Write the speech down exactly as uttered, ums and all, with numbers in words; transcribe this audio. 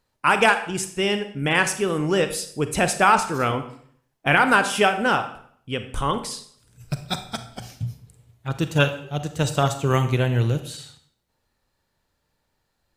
I got these thin, masculine lips with testosterone, and I'm not shutting up, you punks. How'd the, te- how'd the testosterone get on your lips?